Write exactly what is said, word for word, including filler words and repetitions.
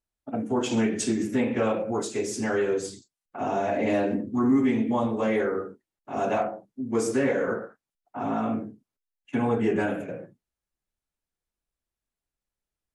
unfortunately, to think of worst case scenarios uh, and removing one layer uh, that was there um, can only be a benefit.